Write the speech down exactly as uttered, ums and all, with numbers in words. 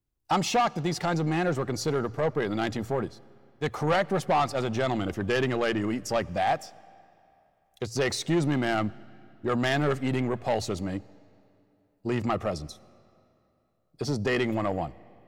I'm shocked that these kinds of manners were considered appropriate in the nineteen forties. The correct response as a gentleman, if you're dating a lady who eats like that, is to say, excuse me, ma'am, your manner of eating repulses me. Leave my presence. This is dating one oh one.